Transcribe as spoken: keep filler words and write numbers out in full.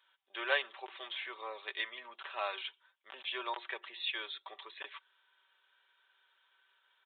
De là une profonde fureur et mille outrages, mille violences capricieuses contre ces fous.